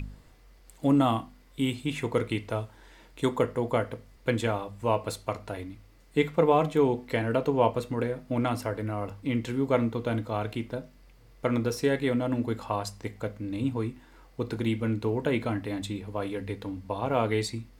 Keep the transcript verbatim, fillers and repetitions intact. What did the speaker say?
ਉਹਨਾਂ ਇਹੀ ਸ਼ੁਕਰ ਕੀਤਾ ਕਿ ਉਹ ਘੱਟੋ ਘੱਟ ਪੰਜਾਬ ਵਾਪਸ ਪਰਤ ਆਏ ਨੇ। ਇੱਕ ਪਰਿਵਾਰ ਜੋ ਕੈਨੇਡਾ ਤੋਂ ਵਾਪਸ ਮੁੜਿਆ, ਉਹਨਾਂ ਸਾਡੇ ਨਾਲ ਇੰਟਰਵਿਊ ਕਰਨ ਤੋਂ ਤਾਂ ਇਨਕਾਰ ਕੀਤਾ, ਪਰ ਮੈਂ ਦੱਸਿਆ ਕਿ ਉਹਨਾਂ ਨੂੰ ਕੋਈ ਖਾਸ ਦਿੱਕਤ ਨਹੀਂ ਹੋਈ। ਉਹ ਤਕਰੀਬਨ ਦੋ ਢਾਈ ਘੰਟਿਆਂ 'ਚ ਹੀ ਹਵਾਈ ਅੱਡੇ ਤੋਂ ਬਾਹਰ ਆ ਗਏ ਸੀ